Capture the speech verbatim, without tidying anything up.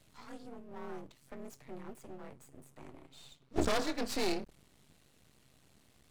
all you want from mispronouncing words in Spanish. So as you can see,